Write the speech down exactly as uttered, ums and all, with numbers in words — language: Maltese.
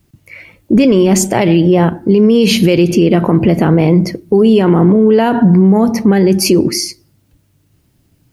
Din hija stqarrija li mhijiex veritiera kompletament u hija magħmula b'mod malizzjuż.